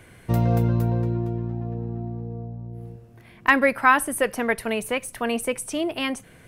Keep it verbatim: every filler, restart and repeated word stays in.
I'm Bree Cross. It's September twenty-sixth, twenty sixteen, and